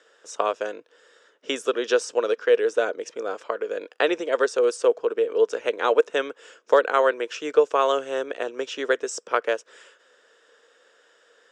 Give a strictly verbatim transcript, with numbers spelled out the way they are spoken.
off, and he's literally just one of the creators that makes me laugh harder than anything ever. So it's so cool to be able to hang out with him for an hour, and make sure you go follow him, and make sure you rate this podcast